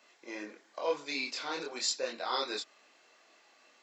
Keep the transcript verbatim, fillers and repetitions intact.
And of the time that we spend on this,